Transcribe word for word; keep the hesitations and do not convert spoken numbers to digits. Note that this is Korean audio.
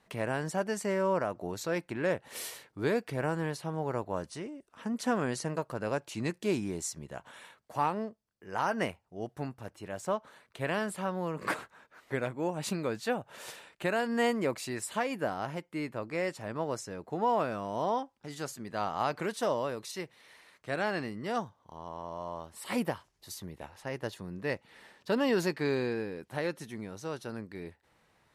계란 사드세요 라고 써있길래 왜 계란을 사 먹으라고 하지? 한참을 생각하다가 뒤늦게 이해했습니다. 광란의 오픈 파티라서 계란 사 먹으라고 하신 거죠? 계란낸 역시 사이다. 햇띠 덕에 잘 먹었어요. 고마워요. 해주셨습니다. 아, 그렇죠. 역시 계란에는요, 어, 사이다. 좋습니다. 사이다 좋은데, 저는 요새 그 다이어트 중이어서 저는 그